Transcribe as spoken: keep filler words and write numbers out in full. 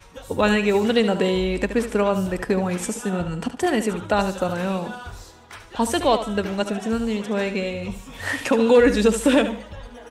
어, 만약에 오늘이나 내일 넷플릭스 들어갔는데 그 영화 있었으면 탑텐에 지금 있다 하셨잖아요. 봤을 것 같은데 뭔가 지금 진호님이 저에게 경고를 주셨어요.